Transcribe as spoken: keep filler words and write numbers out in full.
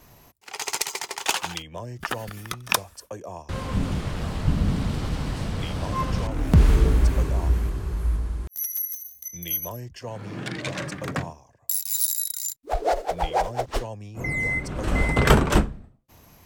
نیمای جامی دات آی آر نیمای جامی دات آی آر نیمای جامی دات آی آر نیمای جامی دات آی آر